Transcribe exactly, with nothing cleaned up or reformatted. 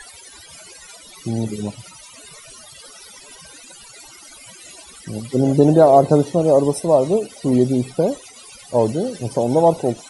Hmm. Benim, benim bir arkadaşımın bir arabası vardı. Q yedi X'te. Audi. Mesela onda var koltuk.